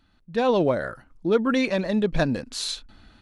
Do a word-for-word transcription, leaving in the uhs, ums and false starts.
Delaware, Liberty and Independence.